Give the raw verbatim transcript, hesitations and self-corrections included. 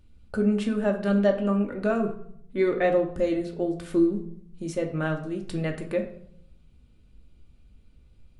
"Couldn't you have done that long ago, you addle-pated old fool?" he said mildly to Netteke.